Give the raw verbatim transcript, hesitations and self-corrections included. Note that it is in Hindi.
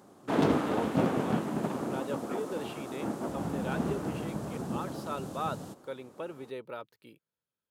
राजा प्रियदर्शी ने अपने राज्याभिषेक के आठ साल बाद कलिंग पर विजय प्राप्त की।